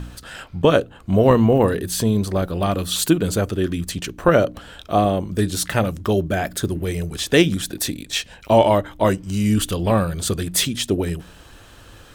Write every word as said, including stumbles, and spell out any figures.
But more and more, it seems like a lot of students, after they leave teacher prep, um, they just kind of go back to the way in which they used to teach or, or, or used to learn. So they teach the way